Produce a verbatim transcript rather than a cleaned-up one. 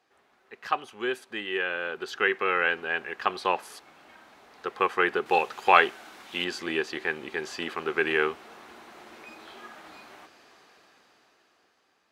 It comes with the uh, the scraper, and, and it comes off the perforated board quite easily, as you can you can see from the video.